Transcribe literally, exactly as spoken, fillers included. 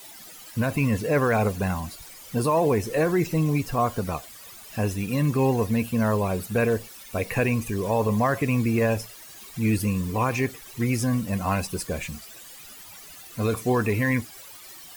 Nothing is ever out of bounds. As always, everything we talk about has the end goal of making our lives better by cutting through all the marketing B S using logic, reason, and honest discussions. I look forward to hearing